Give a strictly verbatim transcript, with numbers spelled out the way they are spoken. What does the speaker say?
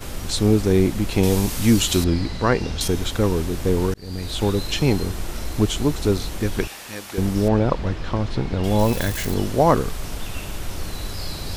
As soon as they became used to the brightness, they discovered that they were in a sort of chamber which looked as if it had been worn out by constant and long action of water.